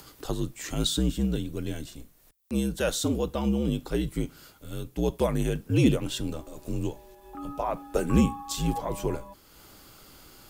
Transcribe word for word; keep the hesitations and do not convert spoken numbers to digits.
它是全身心的一个练习。你在生活当中，你可以去呃多锻炼一些力量性的工作，把本领激发出来。